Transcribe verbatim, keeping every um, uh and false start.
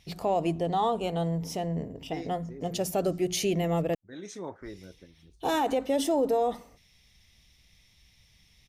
il Covid, no? Che non, si è- cioè, Sì, non- sì, non c'è sì. stato più cinema. pra- Bellissimo film, Tennis. Ah, ti è piaciuto?